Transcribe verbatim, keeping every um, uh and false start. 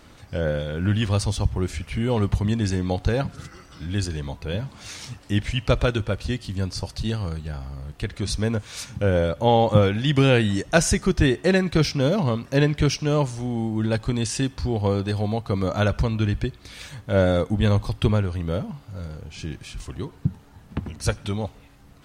Euh, le livre Ascenseur pour le futur, le premier Les élémentaires, les élémentaires, et puis Papa de papier qui vient de sortir euh, il y a quelques semaines euh, en euh, librairie. À ses côtés, Hélène Keuchner. Hélène Keuchner, vous la connaissez pour euh, des romans comme À la pointe de l'épée, euh, ou bien encore Thomas le Rimeur euh, chez, chez Folio. Exactement.